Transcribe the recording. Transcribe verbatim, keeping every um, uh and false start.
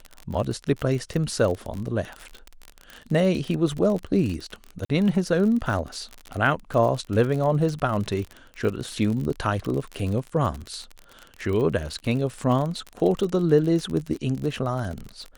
modestly placed himself on the left. Nay, he was well pleased that in his own palace an outcast living on his bounty should assume the title of King of France, should, as King of France, quarter the lilies with the English lions,